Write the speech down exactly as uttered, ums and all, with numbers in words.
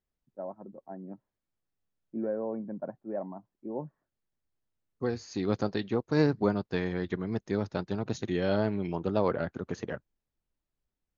trabajar dos años y luego intentar estudiar más. ¿Y vos? Pues sí, bastante. Yo pues, bueno, te, yo me he metido bastante en lo que sería en mi mundo laboral, creo que sería.